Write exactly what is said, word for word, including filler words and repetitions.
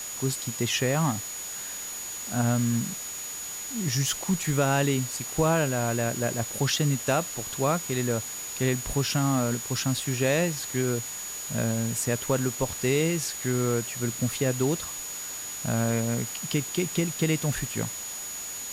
cause qui t'est chère. Euh, jusqu'où tu vas aller? C'est quoi la, la, la, la prochaine étape pour toi? Quel est le, quel est le prochain, euh, le prochain sujet? Est-ce que euh, c'est à toi de le porter? Est-ce que tu veux le confier à d'autres? euh, quel, quel, quel est ton futur?